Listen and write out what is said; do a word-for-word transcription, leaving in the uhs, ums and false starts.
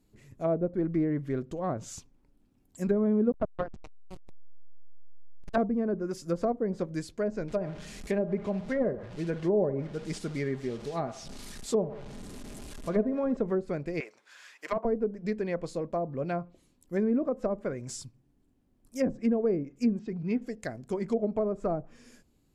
uh, that will be revealed to us. And then when we look at verse sabi niya na the, the sufferings of this present time cannot be compared with the glory that is to be revealed to us. So, pagdating mo sa verse twenty-eight, ipapakita dito ni Apostol Pablo na when we look at sufferings, yes, in a way, insignificant kung ikukumpara sa